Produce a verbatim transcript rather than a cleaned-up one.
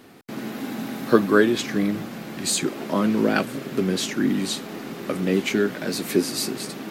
Her greatest dream is to unravel the mysteries of nature as a physicist.